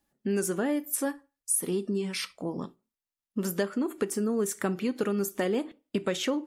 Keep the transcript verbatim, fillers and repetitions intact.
Называется «Средняя школа». Вздохнув, потянулась к компьютеру на столе и пощелкала